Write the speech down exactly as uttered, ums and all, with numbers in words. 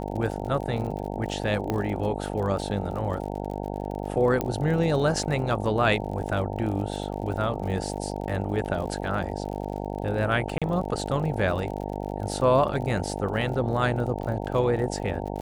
with nothing which that word evokes for us in the north, for it was merely a lessening of the light without dews, without mists, and without skies. And then I came up a stony valley, and saw against the random line of the plateau at its head